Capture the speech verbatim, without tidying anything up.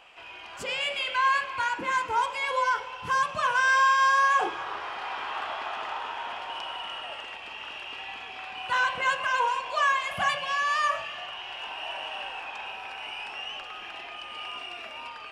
请你们把票投给我，好不好？大票大红过来，赛博。